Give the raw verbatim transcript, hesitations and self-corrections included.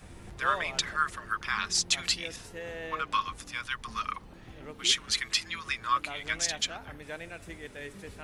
There remained to her from her past two teeth, one above, the other below, which she was continually knocking against each other.